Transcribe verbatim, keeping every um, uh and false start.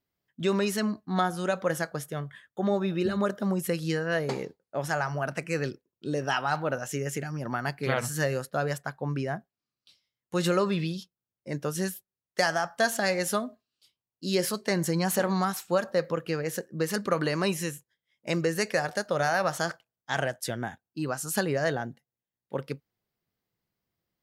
Yo me hice más dura por esa cuestión. Como viví la muerte muy seguida de... O sea, la muerte que de, le daba, por así decir, a mi hermana, que claro. gracias a Dios todavía está con vida. Pues yo lo viví. Entonces te adaptas a eso y eso te enseña a ser más fuerte porque ves, ves el problema y dices, en vez de quedarte atorada, vas a, a reaccionar y vas a salir adelante. Porque